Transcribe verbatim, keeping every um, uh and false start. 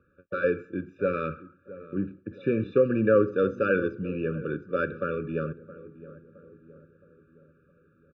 It's, it's uh, we've exchanged so many notes outside of this medium, but it's glad to finally be on.